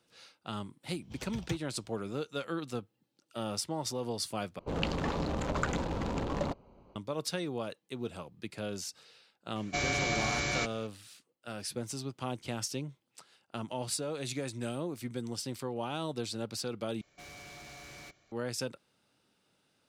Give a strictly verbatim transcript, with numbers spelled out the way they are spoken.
Um, hey, become a Patreon supporter. The the or the uh, smallest level is five bucks. Um, but I'll tell you what, it would help because um, there's a lot of uh, expenses with podcasting. Um, also, as you guys know, if you've been listening for a while, there's an episode about where I said